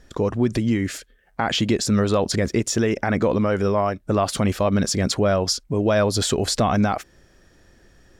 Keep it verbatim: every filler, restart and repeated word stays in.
squad with the youth actually gets them results against Italy, and it got them over the line the last twenty-five minutes against Wales, where Wales are sort of starting that